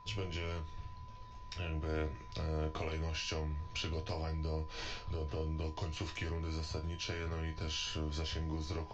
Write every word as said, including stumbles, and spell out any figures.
będzie jakby kolejnością przygotowań do, do, do, do końcówki rundy zasadniczej, no i też w zasięgu wzroku